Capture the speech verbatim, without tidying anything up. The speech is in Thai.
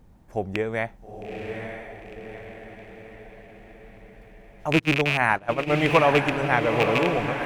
ผมเยอะไหมเอาไปกินตรงหาดมันมันมีคนเอาไปกินตรงหาดแบบผมกับลูกผม